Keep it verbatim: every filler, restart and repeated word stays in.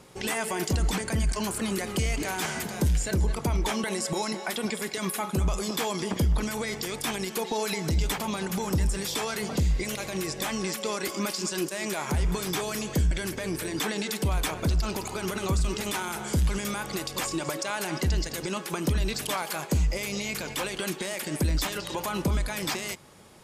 Clever ntitha kubeka nyeka ungafuni ndiyakeka sandikuqa phambi komntwana isiboni I don't give a damn fuck noba uyintombi call me wait yocinga nikopoli ndike kuphamba nobundi ndenzele shori ingxaka ndizidani story imagine senzenga hayibo indoni I don't bang vele ndifule ndithi twaka but xa ngoquka ndibona ngawe sonthenga call me magnet cause ndiyabatsala ndithetha njakabe nokuba ndifule ndithi twaka hey nigga gcwele I don't back ndivele ndishayela ugqiba kwani phome kanje